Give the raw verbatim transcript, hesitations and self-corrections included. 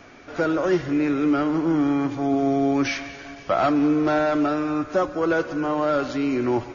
كالعهن المنفوش فأما من ثقلت موازينه